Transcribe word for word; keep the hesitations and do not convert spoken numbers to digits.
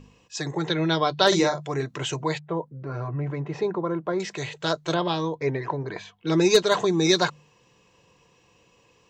se encuentra en una batalla por el presupuesto de dos mil veinticinco para el país que está trabado en el Congreso. La medida trajo inmediatas